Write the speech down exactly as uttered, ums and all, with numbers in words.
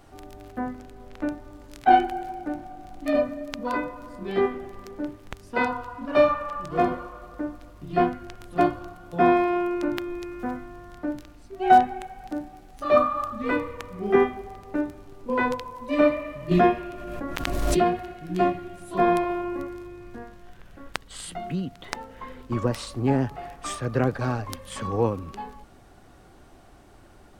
Спит, и во сне содрогается он.